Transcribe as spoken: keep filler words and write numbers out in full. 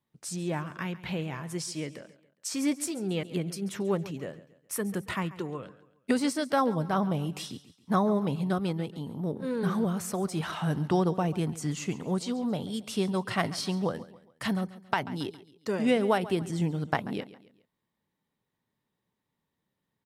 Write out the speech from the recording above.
机啊 iPad 啊这些的。其实近年眼睛出问题的真的太多了，尤其是当我们当媒体，然后我每天都要面对荧幕、嗯、然后我要收集很多的外电资讯，我几乎每一天都看新闻看到半夜，对，因为外电资讯都是半夜。